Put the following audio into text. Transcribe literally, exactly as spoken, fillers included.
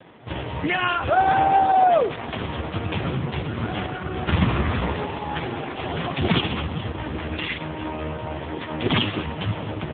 Yahoo!